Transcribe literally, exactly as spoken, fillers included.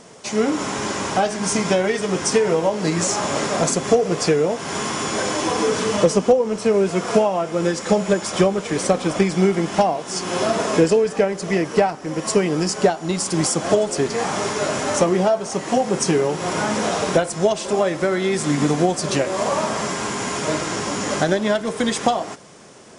Room. As you can see, there is a material on these, a support material. A support material is required when there's complex geometry such as these moving parts. There's always going to be a gap in between, and this gap needs to be supported. So we have a support material that's washed away very easily with a water jet. And then you have your finished part.